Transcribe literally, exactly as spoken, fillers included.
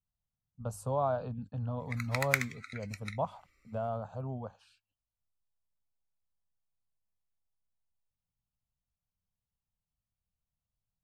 بس هو ان ان هو إن هو ي- يعني في البحر ده حلو ووحش.